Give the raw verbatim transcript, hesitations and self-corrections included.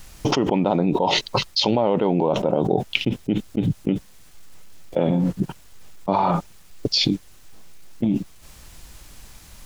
숲을 본다는 거 정말 어려운 것 같더라고. 에, 아, 그렇지. 음.